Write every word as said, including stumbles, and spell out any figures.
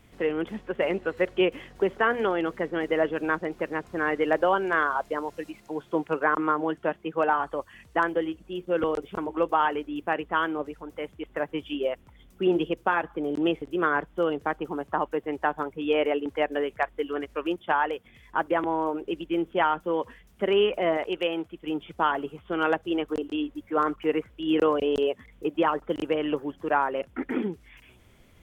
in un certo senso, perché quest'anno in occasione della giornata internazionale della donna abbiamo predisposto un programma molto articolato, dandogli il titolo, diciamo, globale di Parità, nuovi contesti e strategie, quindi che parte nel mese di marzo. Infatti, come è stato presentato anche ieri all'interno del cartellone provinciale, abbiamo evidenziato tre eh, eventi principali che sono alla fine quelli di più ampio respiro e, e di alto livello culturale.